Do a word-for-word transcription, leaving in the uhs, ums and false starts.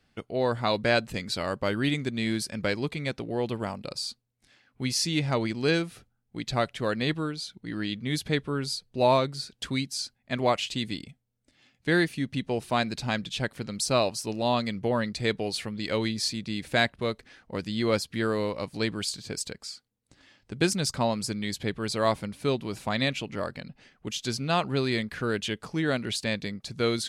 or how bad things are by reading the news and by looking at the world around us. We see how we live, we talk to our neighbors, we read newspapers, blogs, tweets, and watch T V. Very few people find the time to check for themselves the long and boring tables from the O E C D Factbook or the U S Bureau of Labor Statistics. The business columns in newspapers are often filled with financial jargon, which does not really encourage a clear understanding to those